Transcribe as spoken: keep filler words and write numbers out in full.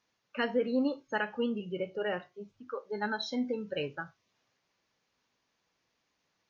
Caserini sarà quindi il direttore artistico della nascente impresa.